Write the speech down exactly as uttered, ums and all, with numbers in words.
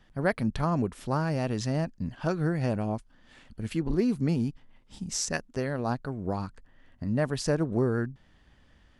I reckon Tom would fly at his aunt and hug her head off, but if you believe me, he sat there like a rock and never said a word.